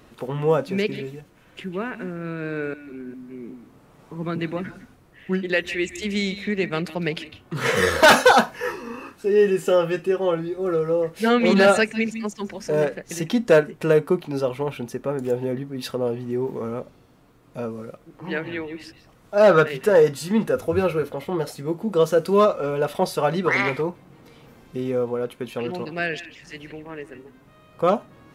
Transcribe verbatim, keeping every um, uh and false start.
Pour moi, tu vois Mec, ce que je veux dire. Tu vois, euh... Robin des Bois. Oui. Il a tué six véhicules et vingt-trois mecs. Ça y est, c'est un vétéran lui, oh là là. Non mais on il a, a cinq mille cinq cents pour cent. Euh, c'est qui Tlaco qui nous a rejoint, je ne sais pas, mais bienvenue à lui, il sera dans la vidéo, voilà. Ah voilà. Bienvenue aux Russes. Ah bah putain, et Jimin, t'as trop bien joué, franchement, merci beaucoup. Grâce à toi, euh, la France sera libre bientôt. Et euh, voilà, tu peux te faire le tour. Dommage, tu faisais du bon vin les Allemands. Quoi?